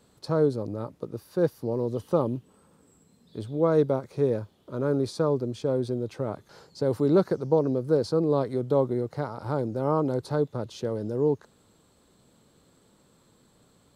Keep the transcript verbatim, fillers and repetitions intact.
toes on that, but the fifth one, or the thumb, is way back here and only seldom shows in the track. So if we look at the bottom of this, unlike your dog or your cat at home, there are no toe pads showing. They're all